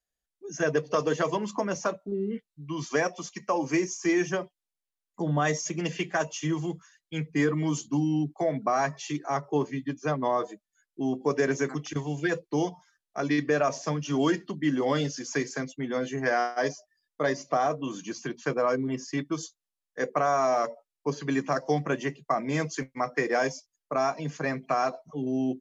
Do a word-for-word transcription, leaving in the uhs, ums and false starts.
Pois é, deputado, já vamos começar com um dos vetos que talvez seja o mais significativo em termos do combate à covid dezenove. O Poder Executivo vetou a liberação de oito bilhões e seiscentos milhões de reais para estados, Distrito Federal e municípios, é, para possibilitar a compra de equipamentos e materiais para enfrentar o